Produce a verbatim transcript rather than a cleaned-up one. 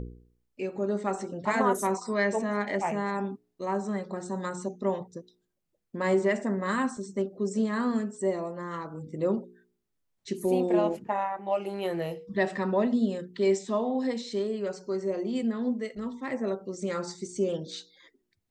Eu, quando eu faço aqui em A casa, eu massa, faço como essa, você faz? essa lasanha com essa massa pronta. Mas essa massa, você tem que cozinhar antes ela na água, entendeu? Sim, para ela Tipo, ficar molinha, né? pra ficar molinha, porque só o recheio, as coisas ali, não, de- não faz ela cozinhar o suficiente.